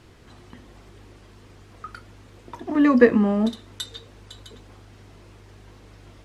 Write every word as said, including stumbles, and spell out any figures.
or a little bit more.